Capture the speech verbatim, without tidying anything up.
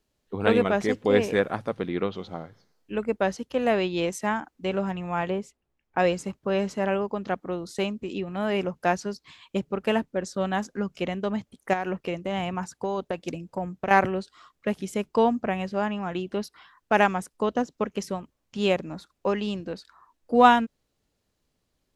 Es un Lo que animal pasa que es puede que, ser hasta peligroso, ¿sabes? lo que pasa es que la belleza de los animales a veces puede ser algo contraproducente y uno de los casos es porque las personas los quieren domesticar, los quieren tener de mascota, quieren comprarlos, pero aquí se compran esos animalitos para mascotas porque son tiernos o lindos. Cuando